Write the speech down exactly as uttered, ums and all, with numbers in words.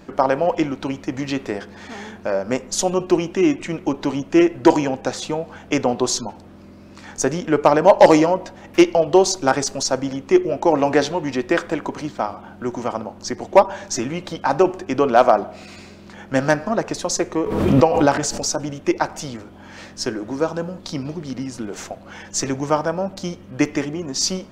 Le Parlement est l'autorité budgétaire, euh, mais son autorité est une autorité d'orientation et d'endossement. C'est-à-dire le Parlement oriente et endosse la responsabilité ou encore l'engagement budgétaire tel que pris par le gouvernement. C'est pourquoi c'est lui qui adopte et donne l'aval. Mais maintenant, la question c'est que dans la responsabilité active, c'est le gouvernement qui mobilise le fonds. C'est le gouvernement qui détermine si